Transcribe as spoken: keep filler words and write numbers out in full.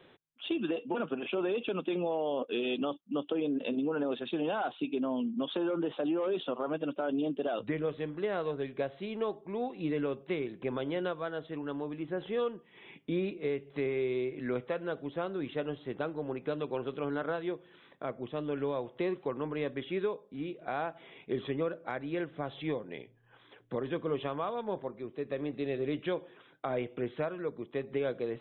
Sí, de, bueno, pero yo de hecho no tengo, eh, no, no estoy en, en ninguna negociación ni nada, así que no, no sé de dónde salió eso, realmente no estaba ni enterado. De los empleados del casino, club y del hotel, que mañana van a hacer una movilización y este lo están acusando y ya nos se están comunicando con nosotros en la radio, acusándolo a usted con nombre y apellido y a el señor Ariel Facione. Por eso que lo llamábamos, porque usted también tiene derecho a expresar lo que usted tenga que decir.